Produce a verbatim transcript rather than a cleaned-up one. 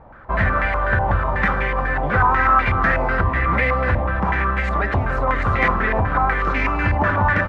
Jak ty, my, jsme ti, co v sobě patří, nemáme